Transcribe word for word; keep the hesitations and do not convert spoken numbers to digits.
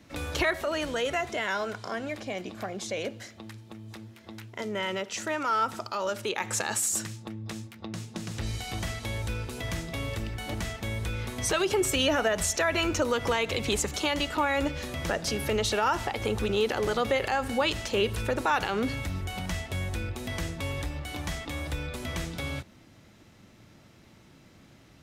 Carefully lay that down on your candy corn shape and then trim off all of the excess. So we can see how that's starting to look like a piece of candy corn, but to finish it off, I think we need a little bit of white tape for the bottom.